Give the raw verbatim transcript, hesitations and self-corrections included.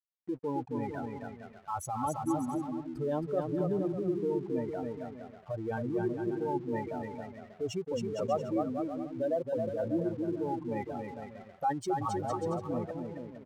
पळोवंक मेळटा आसामांत थंय आमकां भिन्न भिन्न पळोवंक मेळटा हरयाळी पळोवंक मेळटा तशी पंजाबाक जाल्यार पंजाबी पळोवंक मेळटा तांची भाशा पळोवंक मेळटा